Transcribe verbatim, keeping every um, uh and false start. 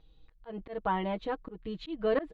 अंतर्पाळण्याच्या कृतीची गरज